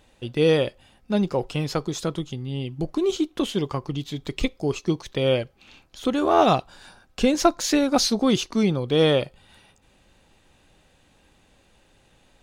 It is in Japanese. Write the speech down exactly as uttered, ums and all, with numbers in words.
で何かを検索したときに僕にヒットする確率って結構低くて、それは検索性がすごい低いので、